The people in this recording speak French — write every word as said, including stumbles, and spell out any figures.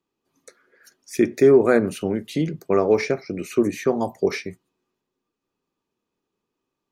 Ces théorèmes sont utiles pour la recherche de solutions rapprochées.